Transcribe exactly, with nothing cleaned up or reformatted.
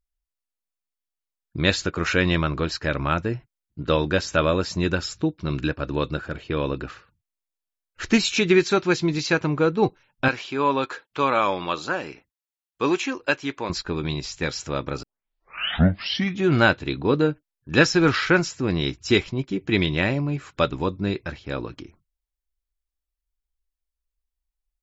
Место крушения монгольской армады долго оставалось недоступным для подводных археологов. В тысяча девятьсот восьмидесятом году археолог Торао Мозаи получил от японского министерства образования субсидию на три года для совершенствования техники, применяемой в подводной археологии.